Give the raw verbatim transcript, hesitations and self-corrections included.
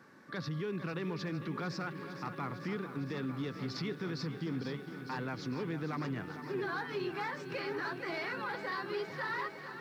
Lucas y yo entraremos en tu casa a partir del diecisiete de septiembre a las nueve de la mañana. No digas que no te hemos avisado.